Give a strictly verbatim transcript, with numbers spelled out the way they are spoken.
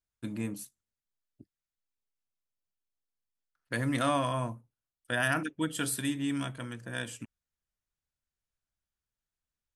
في الجيمز. فاهمني؟ اه اه. فيعني عندك ويتشر ثري دي ما كملتهاش.